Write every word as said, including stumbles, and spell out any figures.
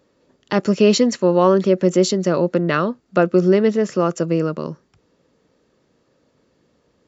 Applications for volunteer positions are open now, but with limited slots available.